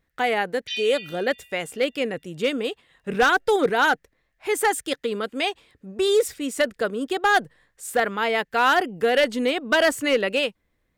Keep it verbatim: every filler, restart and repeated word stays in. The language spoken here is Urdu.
قیادت کے غلط فیصلے کے نتیجے میں راتوں رات حصص کی قیمت میں بیس فیصد کمی کے بعد سرمایہ کار گرجنے برسنے لگے۔